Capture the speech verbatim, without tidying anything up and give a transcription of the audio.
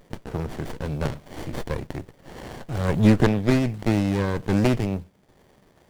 conscious enough, she stated. Uh, you can read the, uh, the leading